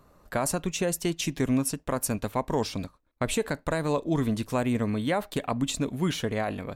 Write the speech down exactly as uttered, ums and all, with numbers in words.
КАС от участия четырнадцать процентов опрошенных. Вообще, как правило, уровень декларируемой явки обычно выше реального,